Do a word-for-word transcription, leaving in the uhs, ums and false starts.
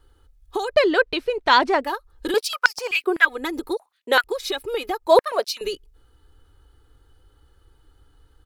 హోటల్లో టిఫిన్ తాజాగా, రుచీపచీ లేకుండా ఉన్నందుకు నాకు షెఫ్ మీద కోపమొచ్చింది.